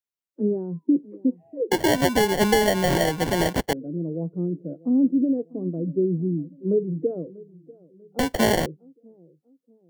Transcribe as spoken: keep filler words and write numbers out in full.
Yeah. and then, and then, and then, but then that's good. I'm going to walk on to, on to the next one by Jay-Z. I'm ready to go. Okay.